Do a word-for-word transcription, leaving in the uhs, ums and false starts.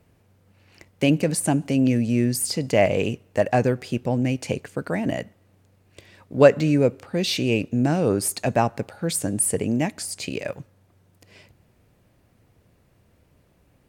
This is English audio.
Think of something you use today that other people may take for granted. What do you appreciate most about the person sitting next to you?